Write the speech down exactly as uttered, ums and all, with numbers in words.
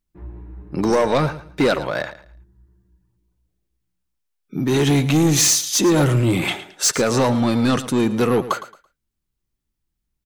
Глава первая. «Берегись, стерни», — сказал мой мертвый друг.